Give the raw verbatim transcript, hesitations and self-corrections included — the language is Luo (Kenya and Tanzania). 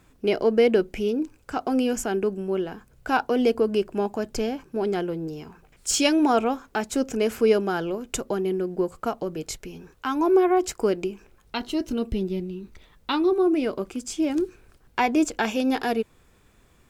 Ne obedo piny ka ong'iyo sandug mula ka oleko gik moko te monyalo nyiewo. Chieng' moro Achuth ne fuyo malo to oneno guok ka obet piny. "Ang'o marach kodi?" Achuth nopenje ni. "Ang'o momiyo ok ichiem? Adich ahinya arito